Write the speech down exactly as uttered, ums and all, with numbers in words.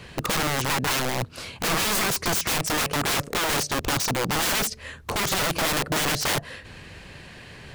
economies rebounding, and resource constraints are making growth almost impossible. The latest quarterly economic monitor